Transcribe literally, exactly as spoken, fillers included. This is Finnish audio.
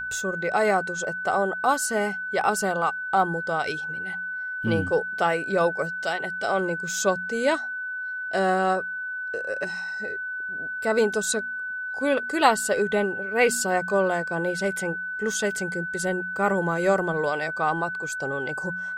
absurdi ajatus, että on ase ja aseella ammutaan ihminen. Mm. Niin kuin, tai joukoittain, että on niin kuin sotia. Öö, kävin tuossa kylässä yhden reissaajakollegani seitsemän, plus seitsemänkymppisen Karhumaan Jorman luona, joka on matkustanut niin kuin